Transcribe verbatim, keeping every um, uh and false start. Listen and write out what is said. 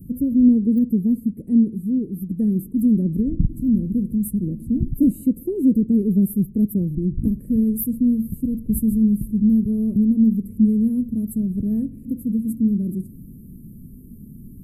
Pracowni Małgorzaty Wasik M W w Gdańsku. Dzień dobry. Dzień dobry, witam serdecznie. Coś się tworzy tutaj u Was w pracowni. Tak, jesteśmy w środku sezonu ślubnego, nie mamy wytchnienia, praca w re. To przede wszystkim mnie bardzo cieszy.